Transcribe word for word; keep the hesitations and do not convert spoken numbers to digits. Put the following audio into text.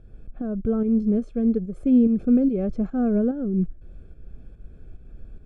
Her blindness rendered the scene familiar to her alone.